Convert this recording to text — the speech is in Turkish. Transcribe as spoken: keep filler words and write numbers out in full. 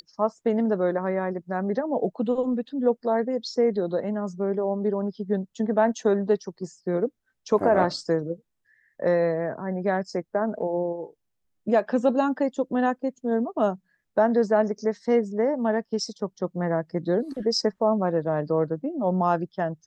Fas benim de böyle hayalimden biri ama okuduğum bütün bloglarda hep şey diyordu, en az böyle on bir on iki gün. Çünkü ben çölü de çok istiyorum. Çok Aha. araştırdım. Ee, hani gerçekten o ya Casablanca'yı çok merak etmiyorum ama ben de özellikle Fez'le Marrakeş'i çok çok merak ediyorum. Bir de Şefuan var herhalde orada, değil mi? O mavi kent.